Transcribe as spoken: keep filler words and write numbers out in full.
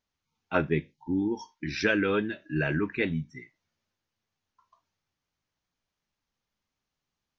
avec cours jalonnent la localité.